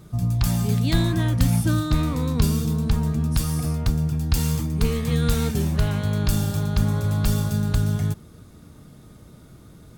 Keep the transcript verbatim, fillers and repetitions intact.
Et rien n'a de sens, et rien ne va.